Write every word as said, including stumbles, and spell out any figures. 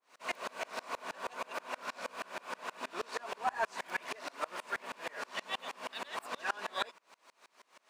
You lose them glass, you might get another freaking pair. I'm telling you right